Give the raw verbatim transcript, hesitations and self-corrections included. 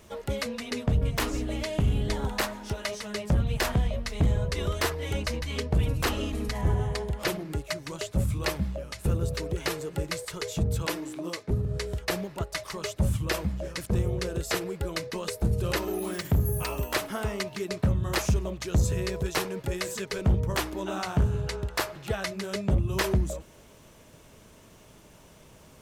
I'm just here, vision impaired, sipping on purple eye. Got nothing to lose.